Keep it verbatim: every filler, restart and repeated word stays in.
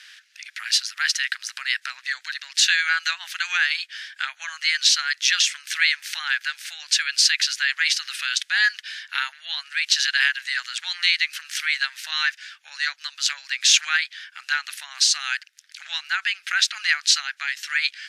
Bigger prices the rest. Here comes the bunny at Bellevue. William Hill two, and they're off and away. Uh, one on the inside just from three and five, then four, two and six as they race to the first bend. Uh, one reaches it ahead of the others. One leading from three, then five. All the odd numbers holding sway. And down the far side, one now being pressed on the outside by three.